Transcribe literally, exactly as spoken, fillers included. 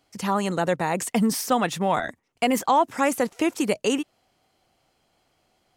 Italian leather bags, and so much more. And is all priced at fifty to eighty